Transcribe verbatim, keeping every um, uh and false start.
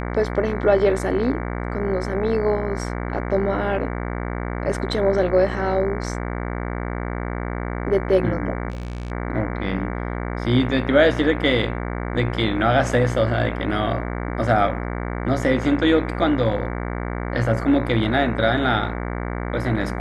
Pues por ejemplo ayer salí con unos amigos a tomar, escuchamos algo de house, de techno Mm, también. ok. Sí, te, te iba a decir de que, de que no hagas eso, o sea, de que no, o sea, no sé, siento yo que cuando estás como que bien adentrada en la, pues en la